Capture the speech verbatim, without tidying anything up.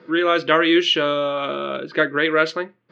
realized Dariush uh, has got great wrestling.